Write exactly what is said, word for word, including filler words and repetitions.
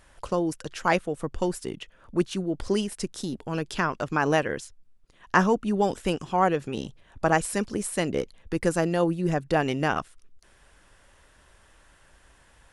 closed a trifle for postage, which you will please to keep on account of my letters. I hope you won't think hard of me, but I simply send it because I know you have done enough.